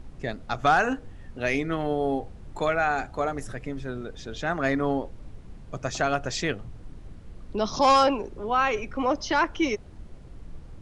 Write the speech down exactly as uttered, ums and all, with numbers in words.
כן, אבל ראינו כל, ה, כל המשחקים של, של שם, ראינו אותה שרה את השיר. נכון, וואי, היא כמו צ'אקי.